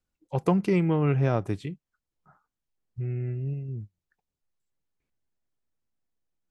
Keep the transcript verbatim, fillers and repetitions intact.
어떤 게임을 해야 되지? 음,